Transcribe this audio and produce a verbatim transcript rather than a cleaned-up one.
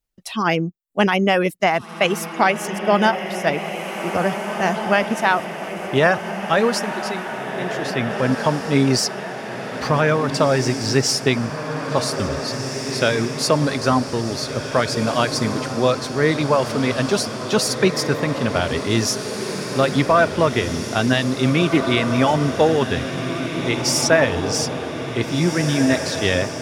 time when I know if their base price has gone up. So you've got to uh, work it out. Yeah, I always think it's interesting when companies prioritize existing customers. So some examples of pricing that I've seen which works really well for me and just, just speaks to thinking about it is like you buy a plugin and then immediately in the onboarding it says if you renew next year